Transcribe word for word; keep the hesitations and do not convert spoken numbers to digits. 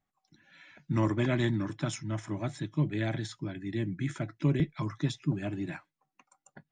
Norberaren nortasuna frogatzeko beharrezkoak diren bi faktore aurkeztu behar dira.